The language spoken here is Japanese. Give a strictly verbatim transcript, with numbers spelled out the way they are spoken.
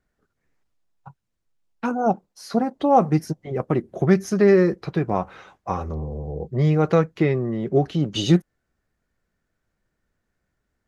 ただ、それとは別に、やっぱり個別で、例えば、あの、新潟県に大きい美術